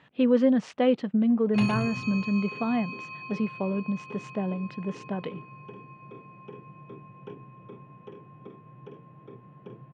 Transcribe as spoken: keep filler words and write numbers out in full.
He was in a state of mingled embarrassment and defiance as he followed Mister Stelling to the study.